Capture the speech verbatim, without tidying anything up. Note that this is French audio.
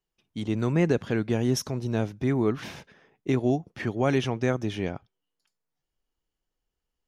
Il est nommé d'après le guerrier scandinave Beowulf, héros puis roi légendaire des Géats.